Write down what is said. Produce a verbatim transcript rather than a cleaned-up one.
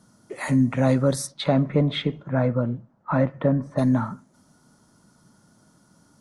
And Drivers' Championship rival Ayrton Senna.